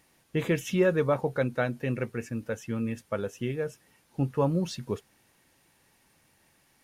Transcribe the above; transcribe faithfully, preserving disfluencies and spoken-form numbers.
Ejercía de bajo cantante en representaciones palaciegas junto a músicos.